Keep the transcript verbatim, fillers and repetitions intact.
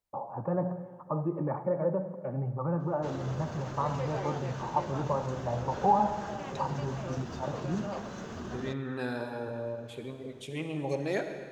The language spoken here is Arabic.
هبقى لك قصدي اللي هاحكي لك عليه ده في أغنية، ما بالك بقى الناس اللي بتتعامل معايا برضه الصحافة دي بعد يعني توقعها بعد مش عارف مين. شيرين شيرين شيرين المغنية؟